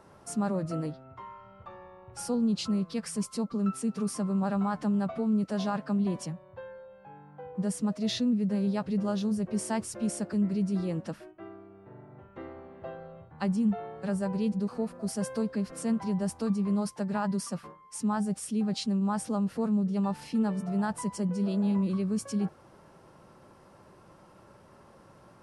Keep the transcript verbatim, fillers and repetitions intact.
смородиной. Солнечные кексы с теплым цитрусовым ароматом напомнят о жарком лете. Досмотришь видео, и я предложу записать список ингредиентов. один. Разогреть духовку со стойкой в центре до ста девяноста градусов, смазать сливочным маслом форму для маффинов с двенадцатью отделениями или выстелить